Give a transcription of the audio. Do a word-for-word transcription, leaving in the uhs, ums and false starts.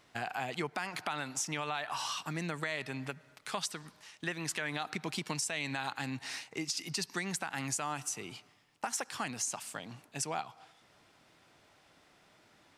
uh, your bank balance and you're like, oh, I'm in the red and the cost of living is going up. People keep on saying that, and it, it just brings that anxiety. That's a kind of suffering as well.